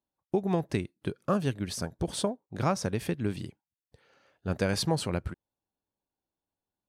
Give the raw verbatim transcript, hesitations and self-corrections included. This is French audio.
augmenté de un virgule cinq pour cent grâce à l'effet de levier. L'intéressement sur la plus